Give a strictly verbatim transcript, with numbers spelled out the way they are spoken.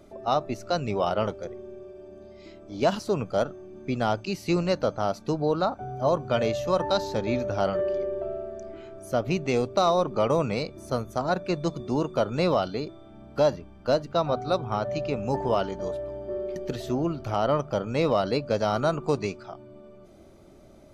आप इसका निवारण करें। यह सुनकर पिनाकी शिव ने तथास्तु बोला और गणेश्वर का शरीर धारण किया। सभी देवता और गणों ने संसार के दुख दूर करने वाले गज, गज का मतलब हाथी के मुख वाले दोस्तों, त्रिशूल धारण करने वाले गजानन को देखा।